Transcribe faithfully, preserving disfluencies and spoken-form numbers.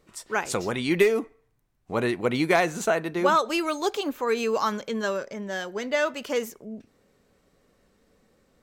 Right. So what do you do? What do, what do you guys decide to do? Well, we were looking for you on in the in the window because